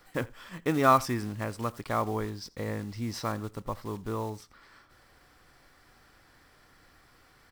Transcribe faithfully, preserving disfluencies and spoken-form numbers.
in the offseason has left the Cowboys, and he's signed with the Buffalo Bills.